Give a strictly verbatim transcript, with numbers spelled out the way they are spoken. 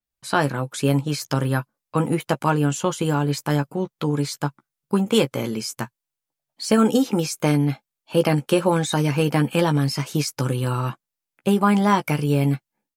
Sairauksien historia on yhtä paljon sosiaalista ja kulttuurista kuin tieteellistä. Se on ihmisten, heidän kehonsa ja heidän elämänsä historiaa, ei vain lääkärien,